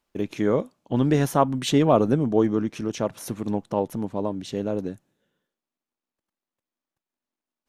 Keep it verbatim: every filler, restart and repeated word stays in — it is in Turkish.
gerekiyor. Onun bir hesabı bir şeyi vardı değil mi? Boy bölü kilo çarpı sıfır nokta altı mı falan bir şeylerdi.